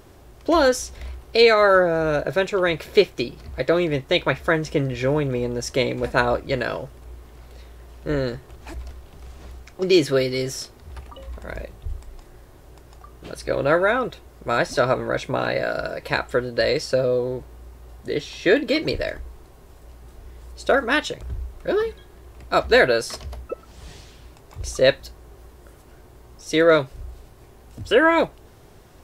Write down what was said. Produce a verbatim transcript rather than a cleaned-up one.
Plus, A R uh, Adventure rank fifty. I don't even think my friends can join me in this game without, you know... Eh. It is what it is. Alright. Let's go another round. Well, I still haven't reached my uh, cap for today, so... This should get me there. Start matching. Really? Oh, there it is. Accept. Zero. Zero!